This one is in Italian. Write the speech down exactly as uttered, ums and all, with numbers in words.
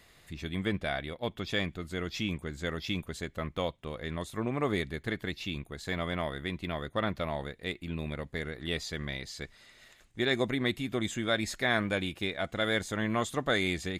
ufficio d'inventario. Ottocento zero cinque zero cinque settantotto è il nostro numero verde, tre tre cinque sei nove nove due nove quattro nove è il numero per gli sms. Vi leggo prima i titoli sui vari scandali che attraversano il nostro paese.